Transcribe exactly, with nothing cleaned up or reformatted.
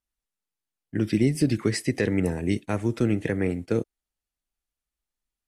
L'utilizzo di questi terminali ha avuto un incremento